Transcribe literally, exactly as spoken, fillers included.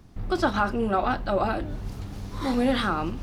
ก็สักพักนึงแล้วอะแต่ว่าโบไม่ได้ถาม